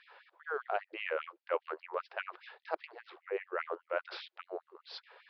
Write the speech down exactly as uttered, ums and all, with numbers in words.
queer idea that one you must have, tapping his way round by the stones.